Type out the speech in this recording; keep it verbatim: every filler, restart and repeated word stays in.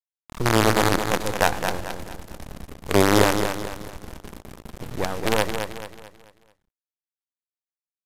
พรุ่งนี้มันจะบรรยากาศหรือยาวอ้วน